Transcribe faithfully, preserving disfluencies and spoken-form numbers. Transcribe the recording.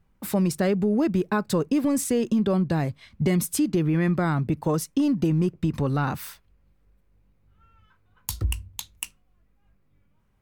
For Mister Ibu, wey be actor, even say he don die, dem still dey remember am because he dey make people laugh.